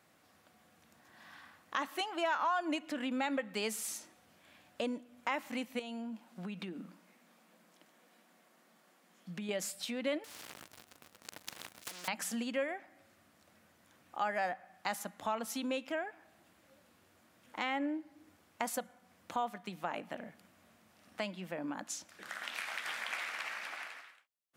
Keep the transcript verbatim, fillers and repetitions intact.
I think we all need to remember this in everything we do. Be a student, next leader, or a, as a policymaker, and as a poverty fighter. Thank you very much.